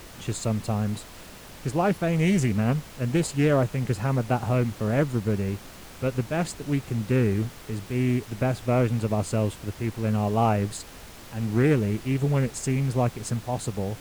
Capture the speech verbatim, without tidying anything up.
just sometimes. Because life ain't easy, man. And this year, I think, has hammered that home for everybody. But the best that we can do is be the best versions of ourselves for the people in our lives. And really, even when it seems like it's impossible,